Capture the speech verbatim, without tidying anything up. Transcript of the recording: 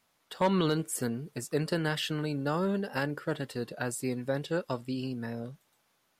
Tomlinson is internationally known and credited as the inventor of the email.